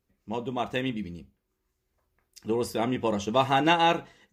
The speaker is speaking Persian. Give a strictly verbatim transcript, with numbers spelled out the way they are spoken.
ما دو مرتبه میبینیم درسته همین پاراشه و هنر